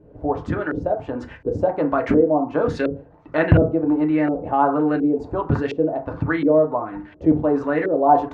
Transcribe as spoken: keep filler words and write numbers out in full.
forced two interceptions, the second by Trayvon Joseph, ended up giving the Indiana High Little Indians field position at the three-yard line. Two plays later, Elijah